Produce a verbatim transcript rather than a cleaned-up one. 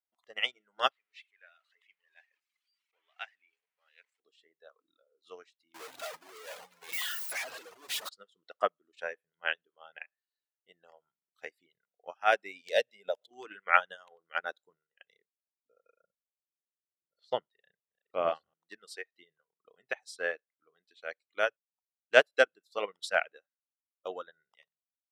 مقتنعين انه ما في مشكله، خايفين من الاهل، والله اهلي ما يرفضوا الشيء ده، ولا زوجتي ولا ابويا امي. فحتى لو هو الشخص نفسه متقبل وشايف انه ما عنده مانع انهم خايفين، وهذا يؤدي الى طول المعاناه، والمعاناه تكون يعني صمت يعني. فدي نصيحتي، انه لو انت حسيت، لو انت شاكك، لا لا تتردد في طلب المساعده اولا، يعني